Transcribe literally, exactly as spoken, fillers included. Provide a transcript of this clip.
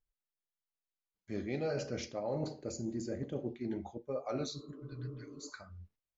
Verena ist erstaunt, dass in dieser heterogenen Gruppe alle so gut miteinander auskamen.